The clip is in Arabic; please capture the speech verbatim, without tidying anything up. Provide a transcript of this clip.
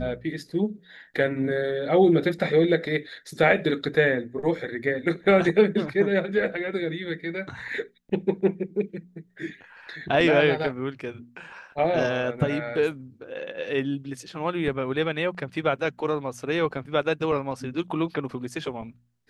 بي اس اتنين كان اول ما تفتح يقول لك ايه استعد للقتال بروح الرجال يقعد يعمل كده، يقعد يعمل حاجات غريبه كده. ايوه لا ايوه لا كان لا بيقول كده. آه اه طيب، انا ب- البلاي ستيشن واحد واليابا- واليابانيه، وكان في بعدها الكره المصريه، وكان في بعدها الدوري المصري، دول كلهم كانوا في بلاي ستيشن واحد.